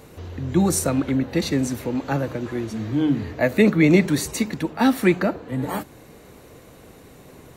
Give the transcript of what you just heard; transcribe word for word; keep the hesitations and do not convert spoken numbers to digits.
do some imitations from other countries. Mm-hmm. I think we need to stick to Africa and